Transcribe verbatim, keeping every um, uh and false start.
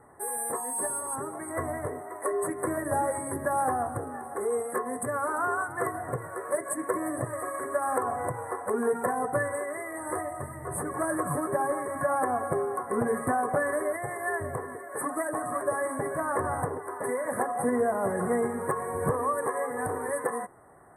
उल्टा बड़े शुगल खुदाई दा उल्टा बड़े शुगल खुदाई दा के हथियार